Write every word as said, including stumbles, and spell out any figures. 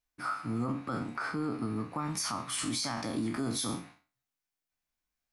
禾本科鹅观草属下的一个种。